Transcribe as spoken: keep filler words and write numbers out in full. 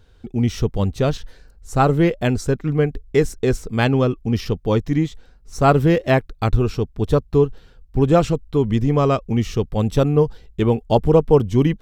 উনিশশো পঞ্চাশ, survey and settlement S S manual উনিশশো পঁয়ত্রিশ, সার্ভে অ্যাক্ট আঠারোশো পঁচাত্তর, প্রজাস্বত্ব বিধিমালা উনিশশো পঞ্চান্ন এবং অপরাপর জরিপ